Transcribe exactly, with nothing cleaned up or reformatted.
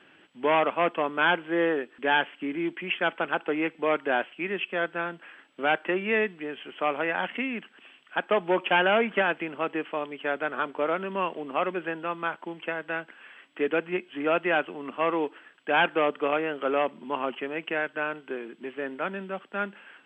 بارها تا مرز دستگیری پیش رفتن، حتی یک بار دستگیرش کردن و طی سالهای اخیر حتی وکلایی که از اینها دفاع می‌کردن، همکاران ما، اونها رو به زندان محکوم کردن. تعداد زیادی از اونها رو در دادگاه‌های انقلاب محاکمه کردند، به زندان انداختند